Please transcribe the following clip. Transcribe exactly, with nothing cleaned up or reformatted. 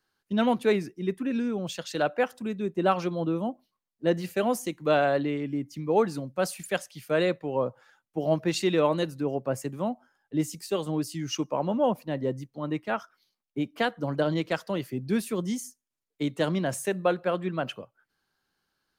Finalement, tu vois, ils ils tous les deux ont cherché la perf, tous les deux étaient largement devant. La différence, c'est que bah, les, les Timberwolves, ils n'ont pas su faire ce qu'il fallait pour, euh, pour empêcher les Hornets de repasser devant. Les Sixers ont aussi eu chaud par moment. Au final, il y a dix points d'écart. Et Kat, dans le dernier quart-temps, il fait deux sur dix et il termine à sept balles perdues le match, quoi.